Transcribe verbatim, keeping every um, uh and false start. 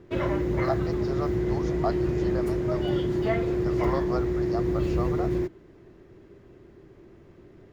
Aquests és obtús o lleugerament agut, de color verd brillant per sobre.